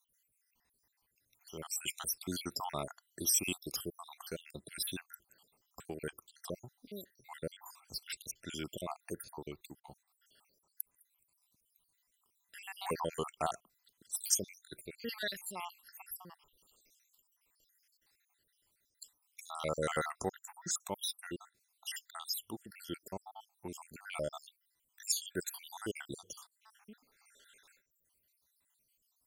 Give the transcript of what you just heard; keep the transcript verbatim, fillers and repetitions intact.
Alors, si je passe plus de temps à essayer de trouver un entraînement possible pour être content, mm. voilà, parce que je passe plus de temps à être heureux tout le temps. À ça, euh, pour le coup, je pense que je passe beaucoup plus de temps aujourd'hui à essayer d'être heureux à l'autre.